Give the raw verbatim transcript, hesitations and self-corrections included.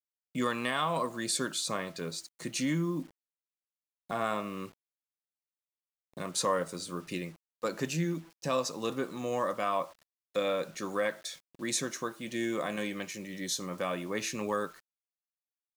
you are now a research scientist. Could you, um, and I'm sorry if this is repeating, but could you tell us a little bit more about the direct research work you do? I know you mentioned you do some evaluation work.